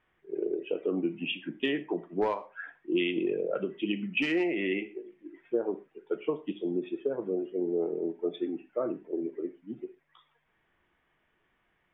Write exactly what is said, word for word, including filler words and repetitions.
euh, un certain nombre de difficultés pour pouvoir et, euh, adopter les budgets et faire certaines choses qui sont nécessaires dans un, un conseil municipal et pour une collectivité.